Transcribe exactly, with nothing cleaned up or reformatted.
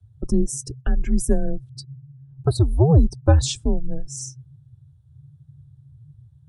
modest and reserved, but avoid bashfulness.